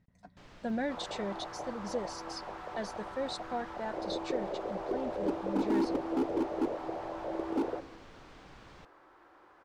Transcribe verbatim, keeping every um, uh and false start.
The merged church still exists as the First Park Baptist Church in Plainfield, New Jersey.